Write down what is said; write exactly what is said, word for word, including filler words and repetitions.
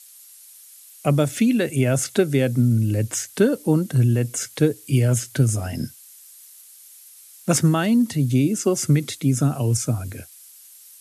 Aber viele Erste werden Letzte und Letzte Erste sein. Was meint Jesus mit dieser Aussage?